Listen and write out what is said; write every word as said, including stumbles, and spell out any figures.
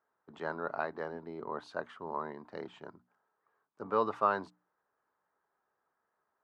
gender identity, or sexual orientation. The bill defines